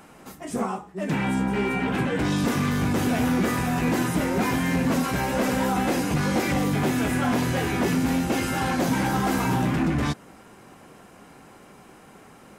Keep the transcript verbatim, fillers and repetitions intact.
and drop an masterpiece in the place.